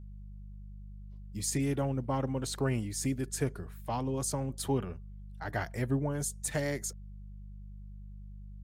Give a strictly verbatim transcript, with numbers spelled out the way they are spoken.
You see it on the bottom of the screen. You see the ticker. Follow us on Twitter. I got everyone's tags